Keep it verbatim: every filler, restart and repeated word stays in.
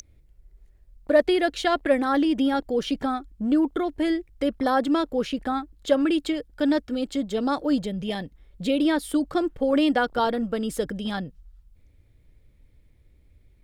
प्रतिरक्षा प्रणाली दियां कोशिकां, न्यूट्रोफिल ते प्लाज्मा कोशिकां, चमड़ी च घनत्वें च जमा होई जंदियां न, जेह्‌ड़ियां सूखम फोड़ें दा कारण बनी सकदियां न।